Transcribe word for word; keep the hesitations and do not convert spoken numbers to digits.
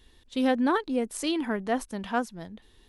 She had not yet seen her destined husband,